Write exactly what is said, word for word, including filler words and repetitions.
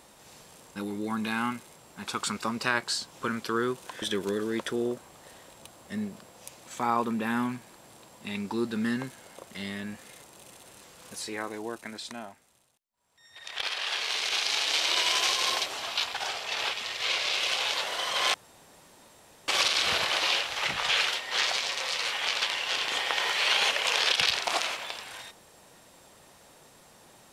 that were worn down. I took some thumbtacks, put them through, used a rotary tool, and filed them down and glued them in, and let's see how they work in the snow.